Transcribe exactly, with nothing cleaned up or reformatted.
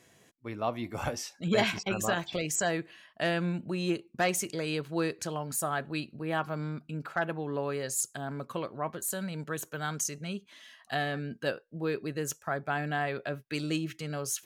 we love you guys. Yeah, you so exactly. Much. So um, we basically have worked alongside, we we have um, incredible lawyers, um, McCulloch Robertson in Brisbane and Sydney, um, that work with us pro bono, have believed in us